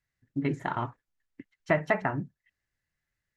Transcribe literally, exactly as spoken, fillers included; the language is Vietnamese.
Gây sợ. Chắc, chắc chắn.